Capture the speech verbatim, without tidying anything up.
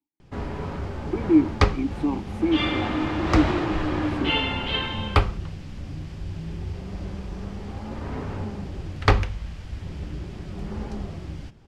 Quindi il sorsetto